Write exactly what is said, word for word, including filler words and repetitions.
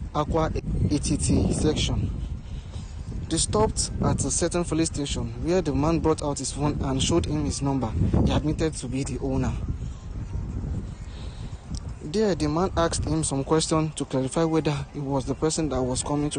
Akwa Etiti section. They stopped at a certain police station where the man brought out his phone and showed him his number. He admitted to be the owner. There, the man asked him some questions to clarify whether he was the person that was coming to